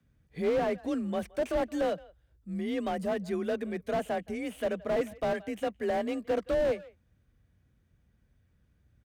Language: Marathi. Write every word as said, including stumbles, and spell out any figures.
हे ऐकून मस्तच वाटलं. मी माझ्या जिवलग मित्रासाठी सरप्राईज पार्टीचं प्लॅनिंग करतोय.